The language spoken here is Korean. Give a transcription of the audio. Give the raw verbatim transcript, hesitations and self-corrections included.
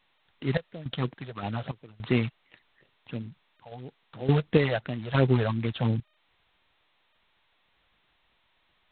일했던 기억들이 많아서 그런지 좀 더우, 더울 때 약간 일하고 이런 게 좀